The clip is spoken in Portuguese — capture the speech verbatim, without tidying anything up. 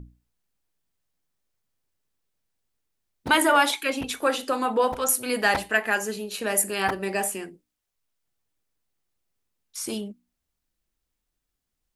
Mas eu acho que a gente cogitou uma boa possibilidade para caso a gente tivesse ganhado a Mega Sena. Sim.